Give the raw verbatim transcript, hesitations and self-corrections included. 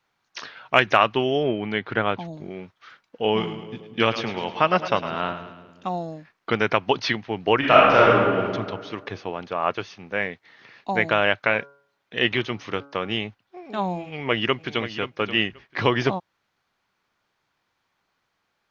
아니, 나도 오늘 어, 그래가지고, 어, 어, 여자친구가 화났잖아. 어, 근데 나 뭐, 지금 보면 머리 자르고 엄청 덥수룩해서 완전 아저씨인데, 어, 내가 약간 애교 좀 부렸더니, 어, 음, 막 이런 표정 지었더니, 거기서 어.